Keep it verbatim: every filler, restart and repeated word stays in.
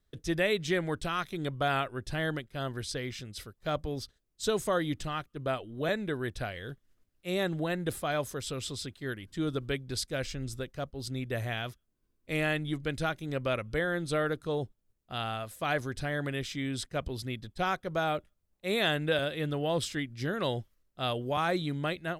Today, Jim, we're talking about retirement conversations for couples. So far, you talked about when to retire and when to file for Social Security, two of the big discussions that couples need to have. And you've been talking about a Barron's article, uh, five retirement issues couples need to talk about, and uh, in the Wall Street Journal, uh, why you might not